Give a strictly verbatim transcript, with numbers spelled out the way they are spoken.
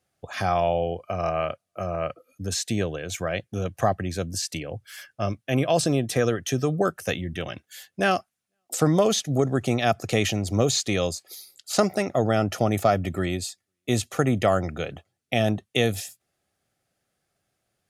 how uh, uh, the steel is, right? The properties of the steel. Um, and you also need to tailor it to the work that you're doing. Now, for most woodworking applications, most steels, something around twenty-five degrees is pretty darn good. And if